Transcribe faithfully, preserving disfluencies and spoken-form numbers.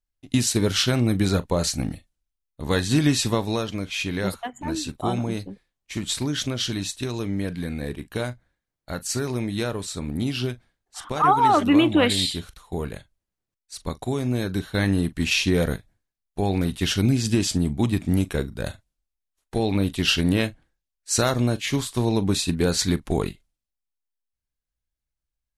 и совершенно безопасными. Возились во влажных щелях насекомые, чуть слышно шелестела медленная река, а целым ярусом ниже спаривались два маленьких тхоля. Спокойное дыхание пещеры. Полной тишины здесь не будет никогда. В полной тишине Сарна чувствовала бы себя слепой.